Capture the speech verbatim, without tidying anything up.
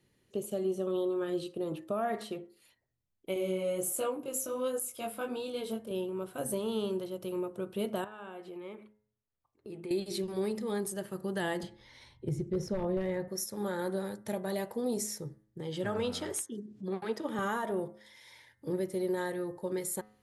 especializam em animais de grande porte, é, são pessoas que a família já tem uma fazenda, já tem uma propriedade, né? E desde muito antes da faculdade, esse pessoal já é acostumado a trabalhar com isso, né? Geralmente é Aham. assim, muito raro um veterinário começar